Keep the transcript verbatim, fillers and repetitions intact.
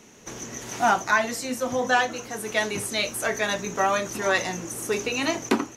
Um, I just use the whole bag because, again, these snakes are going to be burrowing through it and sleeping in it.